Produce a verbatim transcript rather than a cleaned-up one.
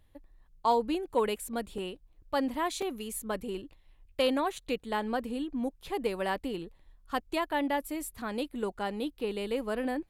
Aubin कोडेक्समध्ये पंधराशे वीस मधील टेनॉश्टिट्लानमधील मुख्य देवळातील हत्याकांडाचे स्थानिक लोकांनी केलेले वर्णन